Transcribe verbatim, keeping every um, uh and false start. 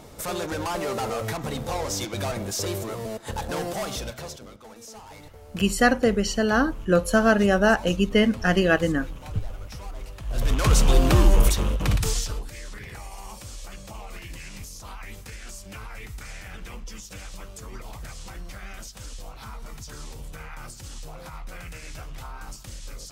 Friendly reminder about our company policy regarding the safe room. At no point should a customer go inside. Gizarte bezala lotsagarria da egiten ari garena. Has been noticeably moved. So here we are, I'm falling inside this nightmare. Don't you step too long at my gas. What happened too fast? What happened in the past?